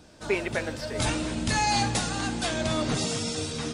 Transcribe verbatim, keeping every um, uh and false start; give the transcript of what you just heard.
Independence Day.